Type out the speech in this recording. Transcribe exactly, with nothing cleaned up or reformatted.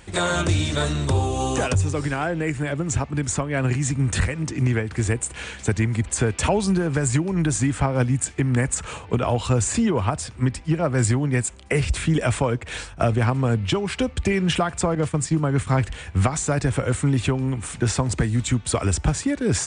Ja, das ist das Original. Nathan Evans hat mit dem Song ja einen riesigen Trend in die Welt gesetzt. Seitdem gibt es äh, tausende Versionen des Seefahrerlieds im Netz und auch äh, Sio hat mit ihrer Version jetzt echt viel Erfolg. Äh, wir haben äh, Joe Stüpp, den Schlagzeuger von Sio, mal gefragt, was seit der Veröffentlichung des Songs bei YouTube so alles passiert ist.